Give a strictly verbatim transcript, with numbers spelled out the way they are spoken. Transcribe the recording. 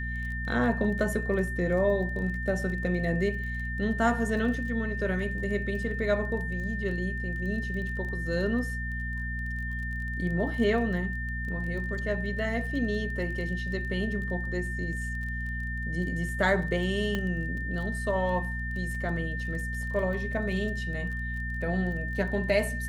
Ah, como tá seu colesterol, como que tá sua vitamina D? Não tá fazendo nenhum tipo de monitoramento, de repente ele pegava Covid ali, tem vinte, vinte e poucos anos, e morreu, né? Morreu porque a vida é finita e que a gente depende um pouco desses... De, de estar bem, não só fisicamente, mas psicologicamente, né? Então, o que acontece